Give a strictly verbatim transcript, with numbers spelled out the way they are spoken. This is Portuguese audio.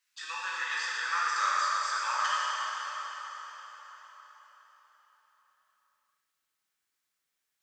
que não deveriam ser penalizadas, você não acha?